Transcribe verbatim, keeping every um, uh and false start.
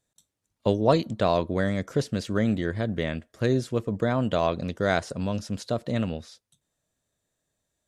A white dog wearing a Christmas reindeer headband plays with a brown dog in the grass among some stuffed animals